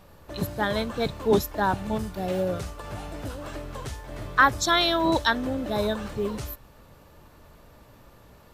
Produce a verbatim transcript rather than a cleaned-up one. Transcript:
is talented co-star Moon Gael. Are Chanyeol and Moon Gael dating?